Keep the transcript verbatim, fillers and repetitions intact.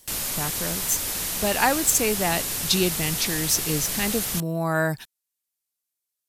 backroads. But I would say that G Adventures is kind of more